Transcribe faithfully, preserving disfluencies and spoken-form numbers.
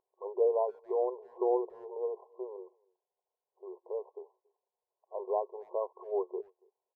when daylight yawned slowly to the nearest stream, he was thirsty, and dragged himself towards it.